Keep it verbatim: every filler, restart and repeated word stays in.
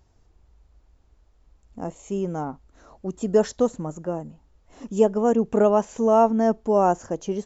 афина у тебя что с мозгами я говорю православная пасха через